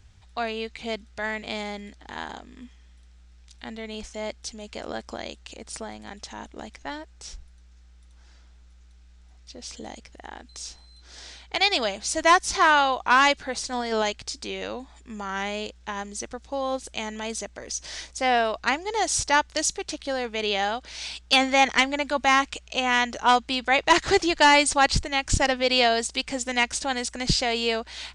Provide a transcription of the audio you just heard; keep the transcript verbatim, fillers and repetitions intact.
or you could burn in um, underneath it to make it look like it's laying on top like that. Just like that. And anyway, so that's how I personally like to do my um, zipper pulls and my zippers. So I'm going to stop this particular video, and then I'm going to go back and I'll be right back with you guys. Watch the next set of videos, because the next one is going to show you